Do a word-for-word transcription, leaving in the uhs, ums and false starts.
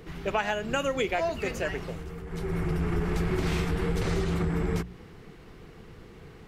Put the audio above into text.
If I had another week, I oh, could fix everything.